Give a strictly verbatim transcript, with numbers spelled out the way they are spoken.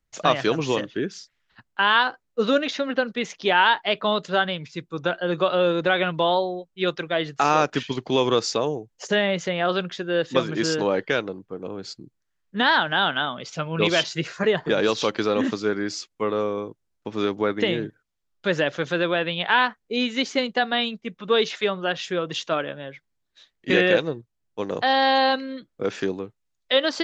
Há Também é filmes do One fanservice. Piece? Há, os únicos filmes de One Piece que há é com outros animes, tipo Dra- uh, Dragon Ball e outro gajo de Ah, socos. tipo de colaboração? Sim, sim, é os únicos de Mas filmes isso de. não é canon, pois não? Isso... Não, não, não, isso são Eles, universos yeah, eles só diferentes. quiseram fazer isso para, para fazer bué Sim, dinheiro. pois é, foi fazer wedding. Ah, e existem também tipo dois filmes, acho eu, de história mesmo. E é Que canon? Ou não? ahm, É filler? eu não sei